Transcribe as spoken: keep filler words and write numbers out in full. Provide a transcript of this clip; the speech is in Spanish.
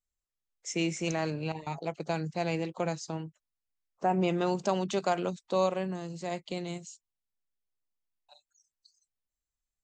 Sí, sí, la, la, la protagonista de La Ley del Corazón. También me gusta mucho Carlos Torres, no sé si sabes quién es.